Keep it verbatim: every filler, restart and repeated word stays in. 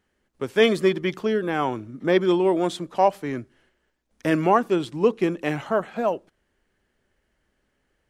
But things need to be clear now, and maybe the Lord wants some coffee, and, and Martha's looking at her help.